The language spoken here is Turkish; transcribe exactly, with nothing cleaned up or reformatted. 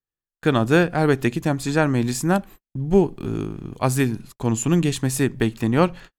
kınadı. Elbette ki Temsilciler Meclisi'nden bu e, azil konusunun geçmesi bekleniyor.